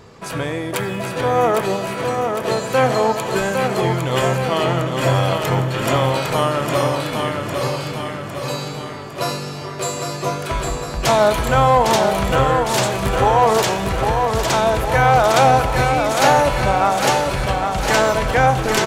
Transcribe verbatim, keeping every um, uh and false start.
It's made you starble, but they're hoping you no harm, hoping no harm, no harm, no harm. I've known nursing boredom, I've got peace at night, gotta got